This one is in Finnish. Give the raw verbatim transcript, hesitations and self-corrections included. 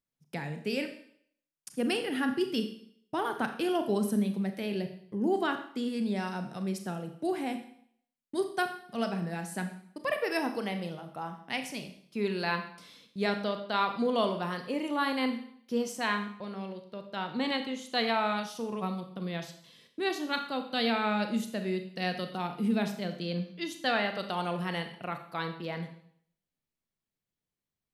käyntiin. Ja meidänhän piti palata elokuussa, niin kuin me teille luvattiin ja mistä oli puhe, mutta ollaan vähän myöhässä. Mutta parempi myöhä kuin ei milloinkaan, eiks niin? Kyllä. Ja tota, mulla on ollut vähän erilainen kesä, on ollut tota, menetystä ja surua, mutta myös, myös rakkautta ja ystävyyttä. Ja tota, hyvästeltiin ystävä ja tota, on ollut hänen rakkaimpien